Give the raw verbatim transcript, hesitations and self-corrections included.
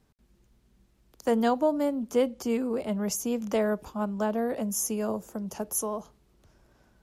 The noblemen did do and received thereupon letter and seal from Tetzel.